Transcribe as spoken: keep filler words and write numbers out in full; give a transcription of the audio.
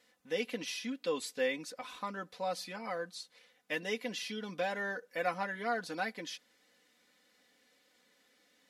they can shoot those things one hundred plus yards, and they can shoot them better at one hundred yards than I can shoot.